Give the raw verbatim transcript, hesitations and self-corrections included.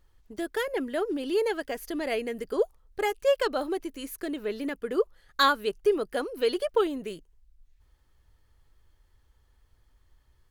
దుకాణంలో మిలియనవ కస్టమర్ అయినందుకు ప్రత్యేక బహుమతి తీసుకొని వెళ్ళినప్పుడు ఆ వ్యక్తి ముఖం వెలిగిపోయింది.